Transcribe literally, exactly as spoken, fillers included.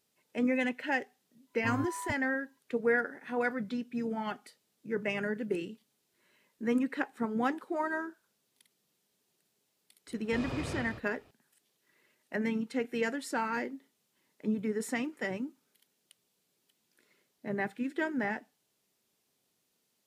and you're going to cut down the center to where, however deep you want your banner to be. Then you cut from one corner to the end of your center cut, and then you take the other side and you do the same thing. And after you've done that,